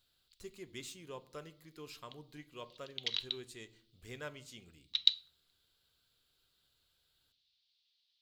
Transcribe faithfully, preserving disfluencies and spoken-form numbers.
থেকে বেশি রপ্তানিকৃত সামুদ্রিক রপ্তানির মধ্যে রয়েছে ভেনামি চিংড়ি।